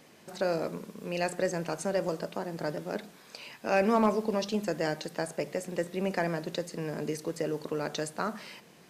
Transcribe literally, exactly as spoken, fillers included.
Mi le-ați prezentat, sunt revoltătoare, într-adevăr. Nu am avut cunoștință de aceste aspecte, sunteți primii care mi-aduceți în discuție lucrul acesta.